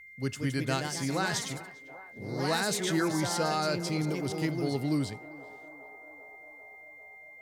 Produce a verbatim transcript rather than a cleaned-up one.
which, which we did, we did not, not see last year. Last, last year, we saw a team that was capable of losing.